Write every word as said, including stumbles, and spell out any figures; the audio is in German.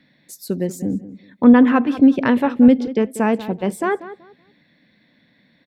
zu wissen. Und dann habe ich mich einfach mit der Zeit verbessert.